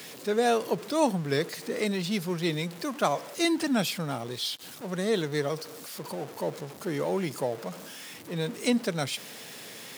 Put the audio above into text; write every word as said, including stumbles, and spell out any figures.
Terwijl op het ogenblik de energievoorziening totaal internationaal is. Over de hele wereld verkopen, kun je olie kopen in een internationaal...